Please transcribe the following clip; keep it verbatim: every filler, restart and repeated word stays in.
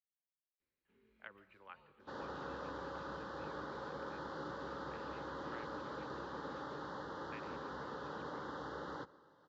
Aboriginal activists like